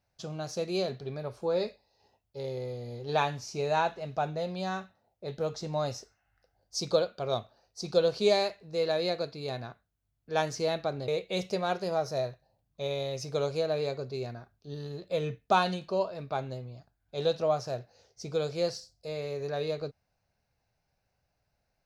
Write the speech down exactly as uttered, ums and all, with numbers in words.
una serie, el primero fue eh, la ansiedad en pandemia, el próximo es psico- perdón, psicología de la vida cotidiana, la ansiedad en pandemia. Este martes va a ser eh, psicología de la vida cotidiana, el, el pánico en pandemia. El otro va a ser psicología eh, de la vida cotidiana.